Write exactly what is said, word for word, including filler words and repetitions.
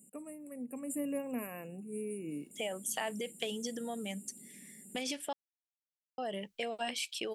ก็ไม่มันก็ไม่ใช่เรื่องนั้นพี่Entendo, sabe? Depende do momento. Mas de fora, eu acho que